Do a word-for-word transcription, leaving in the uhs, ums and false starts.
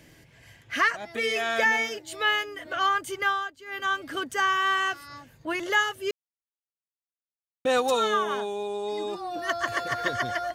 Happy, Happy engagement, Auntie Nadia and Uncle Dav. We love you. Farewell.